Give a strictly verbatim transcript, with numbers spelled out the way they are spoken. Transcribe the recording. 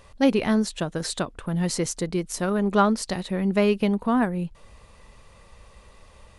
Lady Anstruther stopped when her sister did so, and glanced at her in vague inquiry.